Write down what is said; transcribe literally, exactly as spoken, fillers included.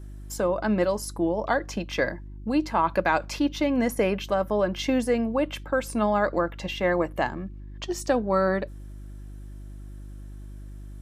So a middle school art teacher. We talk about teaching this age level and choosing which personal artwork to share with them. Just a word